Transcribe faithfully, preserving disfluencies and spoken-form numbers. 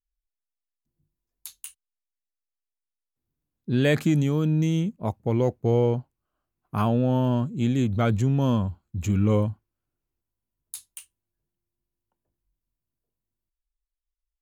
Lekki ni ó ní ọ̀pọ̀lọpọ̀ àwọn ilé gbajúmọ̀ jùlọ.